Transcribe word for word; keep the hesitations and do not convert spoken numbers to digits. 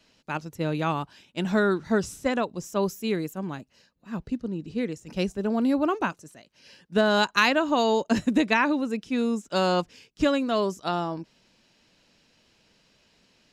about to tell y'all. And her her setup was so serious. I'm like, wow, people need to hear this in case they don't want to hear what I'm about to say. The Idaho, the guy who was accused of killing those um